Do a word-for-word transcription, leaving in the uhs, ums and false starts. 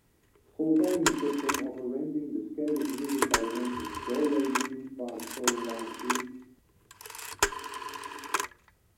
For any system of arranging the scale of music by ranges, do, re, mi, fa, sol, la, si.